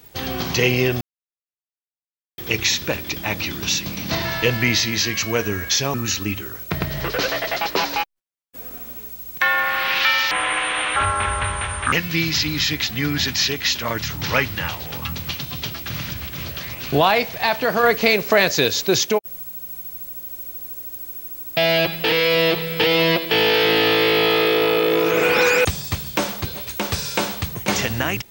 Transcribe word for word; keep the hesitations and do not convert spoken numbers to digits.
Day in, expect accuracy. N B C six Weather Sound News Leader. N B C six News at six starts right now. Life after Hurricane Francis. The story. Tonight.